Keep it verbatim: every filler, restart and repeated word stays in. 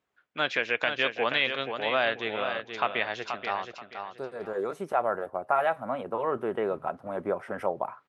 那确实感觉国内跟国外这个差别还是挺大的。对对对，尤其加班这块，大家可能也都是对这个感同也比较深受吧。